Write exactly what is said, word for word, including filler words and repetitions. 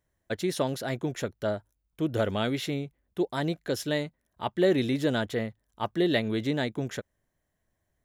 ची सॉंग्स आयकूंक शकता, तूं धर्माविशीं, तूं आनीक कसलेंय, आपल्या रिलिजनाचें, आपले लॅंग्वेजीन आयकूंक शक